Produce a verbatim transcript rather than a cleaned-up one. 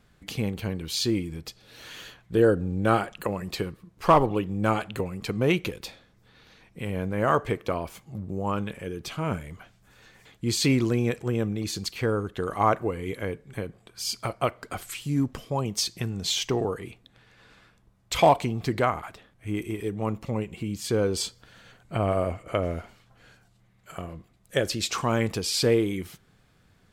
You can kind of see that they're not going to, probably not going to make it. And they are picked off one at a time. You see Liam Neeson's character, Otway, at, at a, a, a few points in the story, talking to God. He, at one point, he says, uh, uh, uh, as he's trying to save